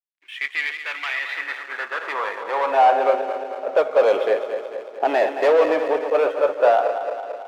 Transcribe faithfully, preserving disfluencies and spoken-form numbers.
city વિસ્તારમાં એસી ની સ્પીડે જતી હોય જેઓને આજ રોજ અટક કરેલ છે અને તેઓની પૂછપરછ કરતા